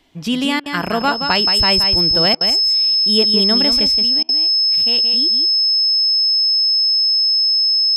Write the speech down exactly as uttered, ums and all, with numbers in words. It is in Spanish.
Gillian arroba bitesize punto es y, y mi nombre se escribe G I